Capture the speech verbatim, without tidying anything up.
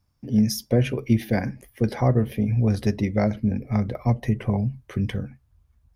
In special effects photography was the development of the optical printer.